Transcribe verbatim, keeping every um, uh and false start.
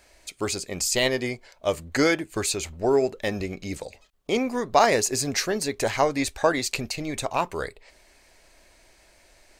versus insanity, of good versus world-ending evil. In-group bias is intrinsic to how these parties continue to operate.